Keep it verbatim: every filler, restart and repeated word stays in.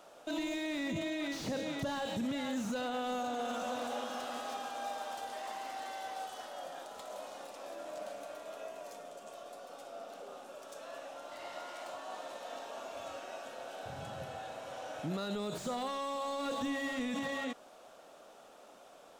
شتت میزان منو تا دید